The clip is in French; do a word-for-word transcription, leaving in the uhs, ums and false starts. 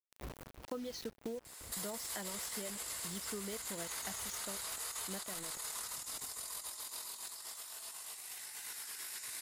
Premier secours, danse à l'ancienne, diplômée pour être assistante maternelle.